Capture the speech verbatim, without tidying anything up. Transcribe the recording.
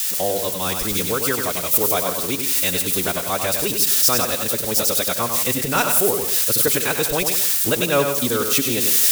all of my premium work here. We're talking about four or five articles a week and this weekly wrap-up podcast. Please sign up at unexpected points dot substack dot com. And if you cannot afford a subscription at this point, let me know. Either shoot me an